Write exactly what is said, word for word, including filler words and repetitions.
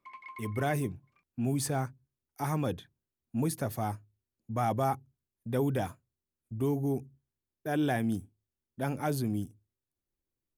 Ibrahim, Musa, Ahmad, Mustapha, Baba, Dauda, Dogo, Ɗanlami, Ɗan Azumi.